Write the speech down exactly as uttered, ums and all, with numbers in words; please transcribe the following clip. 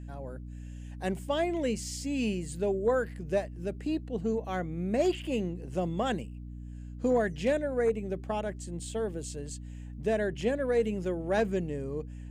hour, and finally sees the work that the people who are making the money, who are generating the products and services, that are generating the revenue,